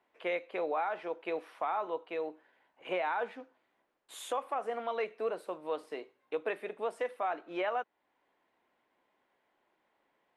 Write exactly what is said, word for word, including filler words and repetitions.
quer que eu aja, ou que eu falo, ou que eu reajo só fazendo uma leitura sobre você. Eu prefiro que você fale. E ela